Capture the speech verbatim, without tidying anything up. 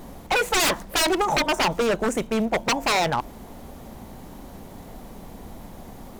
ไอ้สัตว์แฟนที่เพิ่งคบมาสองปีกับกูสิบปีมึงปกป้องแฟนเหรอ